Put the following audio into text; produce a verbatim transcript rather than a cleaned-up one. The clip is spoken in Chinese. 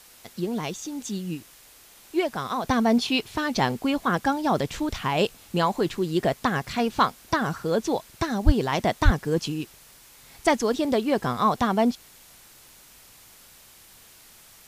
迎来新机遇。粤港澳大湾区发展规划纲要的出台，描绘出一个大开放、大合作、大未来的大格局。在昨天的粤港澳大湾区